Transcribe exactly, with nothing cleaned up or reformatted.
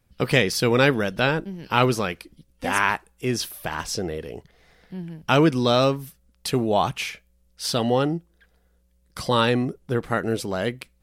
Okay, so when I read that, mm-hmm. I was like, that is fascinating. Mm-hmm. I would love to watch someone climb their partner's leg